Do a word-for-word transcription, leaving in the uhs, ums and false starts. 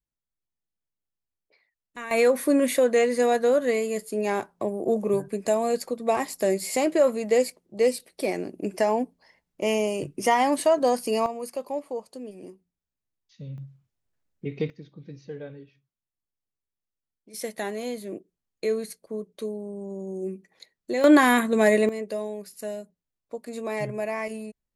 Ah, eu fui no show deles, eu adorei, assim, a- o, o grupo. Então, eu escuto bastante. Sempre ouvi desde, desde pequeno. Então, é, já é um xodó, assim, é uma música conforto minha. Sim. E o que é que tu escutas de sertanejo? De sertanejo, eu escuto Leonardo, Marília Mendonça, um pouquinho de Maiara Sim. Maraí.